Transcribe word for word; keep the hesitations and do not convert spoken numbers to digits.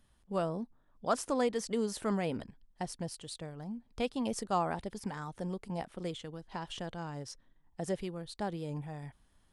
"Well, what's the latest news from Raymond?" asked Mister Sterling, taking a cigar out of his mouth and looking at Felicia with half-shut eyes, as if he were studying her.